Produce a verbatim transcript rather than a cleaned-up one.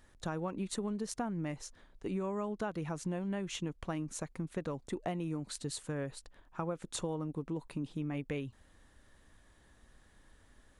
But I want you to understand, miss, that your old daddy has no notion of playing second fiddle to any youngster's first, however tall and good-looking he may be.